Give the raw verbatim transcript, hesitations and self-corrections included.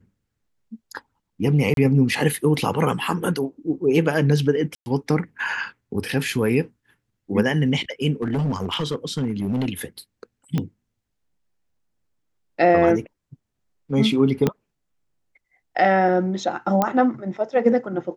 يا ابني عيب يا ابني ومش عارف ايه، واطلع بره يا محمد و- و- وايه بقى، الناس بدات تتوتر وتخاف شويه. وبدانا ان احنا ايه نقول لهم على اللي حصل اصلا اليومين اللي فاتوا. فبعد آه، كده ماشي قولي كده. آه، مش ع- هو احنا من فترة كده كنا في